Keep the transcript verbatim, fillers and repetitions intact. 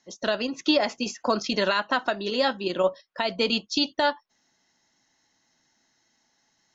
Stravinski estis konsiderata familia viro kaj dediĉita